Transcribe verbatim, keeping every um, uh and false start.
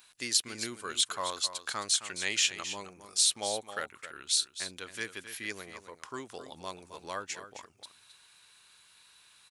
These maneuvers caused consternation among the small creditors and a vivid feeling of approval among the larger ones.